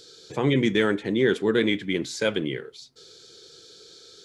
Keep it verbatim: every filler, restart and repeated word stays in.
If I'm going to be there in ten years, where do I need to be in seven years?